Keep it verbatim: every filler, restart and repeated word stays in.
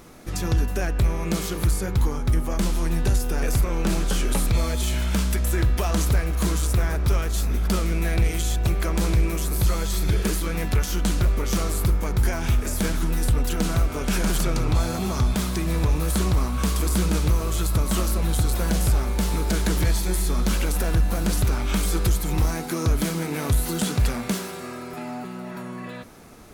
Хотел летать, но он уже высоко, Иванову не достать. Я снова мучаюсь ночью. Так заебал, станет хуже, знаю точно. Никто меня не ищет, никому не нужен срочно. Перезвони, прошу тебя, пожалуйста, пока. Я сверху не смотрю на облака. Ну все нормально, мам, ты не волнуйся, мам. Твой сын давно уже стал взрослым и все знает сам. Но только вечный сон расставит по местам все то, что в моей голове, меня услышит там.